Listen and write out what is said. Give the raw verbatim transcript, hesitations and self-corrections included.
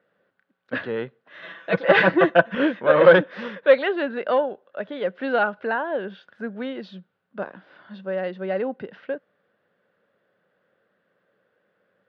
OK. Fait que là... ouais, ouais. Fait que là, je me dis, oh, OK, il y a plusieurs plages. Je dis, oui, je, ben, je, vais y aller, je vais y aller au pif, là.